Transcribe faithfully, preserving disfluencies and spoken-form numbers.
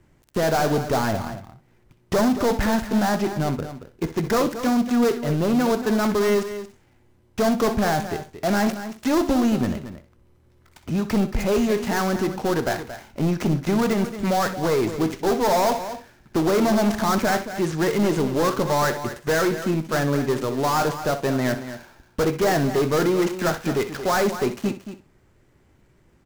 said I would die on. Don't go past the magic number. If the goats don't do it and they know what the number is, don't go past it. And I still believe in it. You can pay your talented quarterback, and you can do it in smart ways, which overall, the way Mahomes' contract is written is a work of art. It's very team-friendly. There's a lot of stuff in there. But again, they've already restructured it twice. They keep